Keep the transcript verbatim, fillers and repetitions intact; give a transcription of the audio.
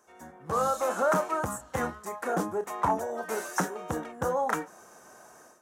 Mother Hubbard's empty cupboard, all the children know.